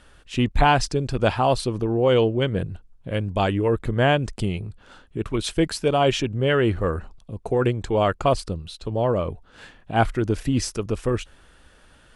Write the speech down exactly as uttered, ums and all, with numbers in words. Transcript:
She passed into the house of the royal women, and by your command, king, it was fixed that I should marry her, according to our customs, tomorrow, after the feast of the first.